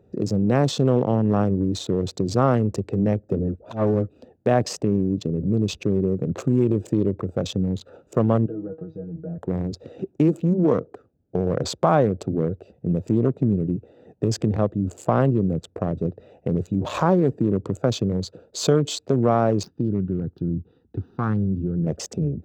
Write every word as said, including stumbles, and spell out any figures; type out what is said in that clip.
is a national online resource designed to connect and empower backstage and administrative and creative theater professionals from underrepresented backgrounds. If you work or aspire to work in the theater community, this can help you find your next project. And if you hire theater professionals, search the RISE Theater Directory to find your next team.